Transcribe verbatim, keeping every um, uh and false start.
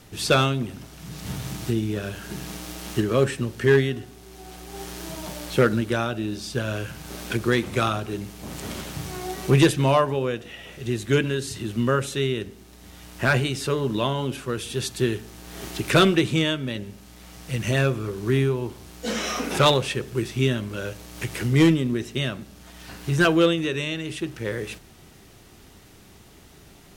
sung and the, uh, the devotional period. Certainly God is uh, a great God, and we just marvel at, at His goodness, His mercy, and how He so longs for us just to, to come to Him and, and have a real fellowship with Him, a, a communion with Him. He's not willing that any should perish.